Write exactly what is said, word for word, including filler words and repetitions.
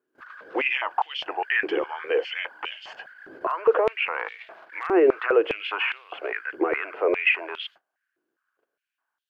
We have questionable intel on this at best. On the contrary, my intelligence assures me that my information is